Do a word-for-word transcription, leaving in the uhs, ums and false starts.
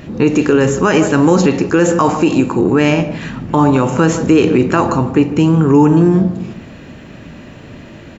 Ridiculous. What is the most ridiculous outfit you could wear on your first date without completing ruining